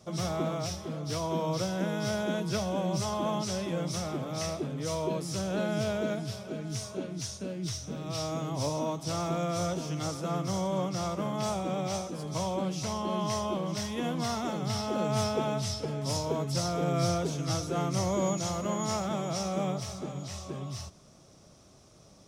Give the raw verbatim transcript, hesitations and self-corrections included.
یاره جانانه من یاسه آتش نزن و نرو از کاشانه من آتش نزن و نرو